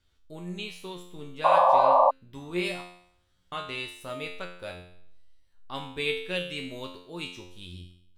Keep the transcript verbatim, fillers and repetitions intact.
उन्नी सौ सतुंजा च दुए दे समें तक्कर अम्बेडकर दी मौत होई चुकी ही।